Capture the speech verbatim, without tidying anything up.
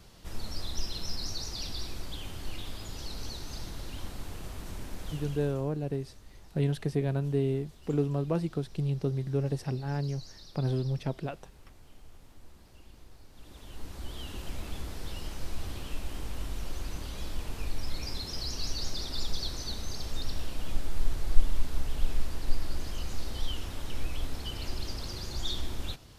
Un millón de dólares. Hay unos que se ganan de, pues los más básicos, quinientos mil dólares al año. Para eso es mucha plata.